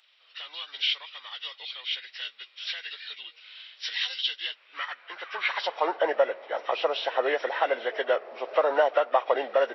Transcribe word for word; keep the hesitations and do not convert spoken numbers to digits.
كنوع من الشراكه مع دول اخرى وشركات خارج الحدود. في الحاله اللي زي ديت مع انت بتمشي حسب قانون انهي بلد، يعني الحشره السحابيه في الحاله اللي زي كده بتضطر انها تتبع قانون البلد